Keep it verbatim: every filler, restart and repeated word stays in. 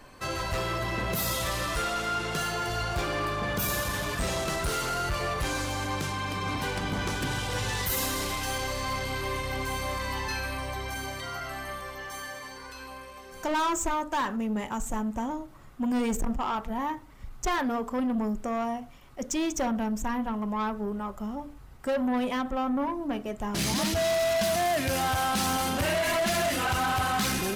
Kalau sao tại mình mày ở sam tao một người xâm phật ra cha nó khôi nó mừng tôi chỉ chọn làm sai rằng là mọi vụ nó có cứ mùi áp lo nuốt mày cái tao đó